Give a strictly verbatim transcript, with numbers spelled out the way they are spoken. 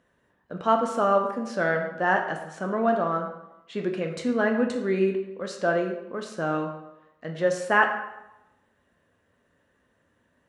And Papa saw with concern that, as the summer went on, she became too languid to read or study or sew, and just sat